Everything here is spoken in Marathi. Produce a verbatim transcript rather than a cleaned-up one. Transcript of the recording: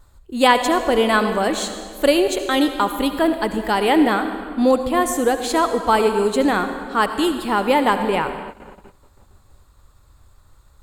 याच्या परिणामवश फ्रेंच आणि आफ्रिकन अधिकाऱ्यांना मोठ्या सुरक्षा उपाययोजना हाती घ्याव्या लागल्या.